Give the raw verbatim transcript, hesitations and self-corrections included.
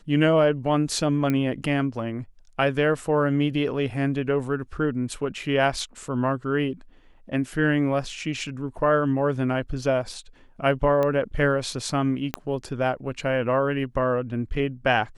You know I'd won some money at gambling. I therefore immediately handed over to Prudence what she asked for Marguerite, and fearing lest she should require more than I possessed, I borrowed at Paris a sum equal to that which I had already borrowed and paid back,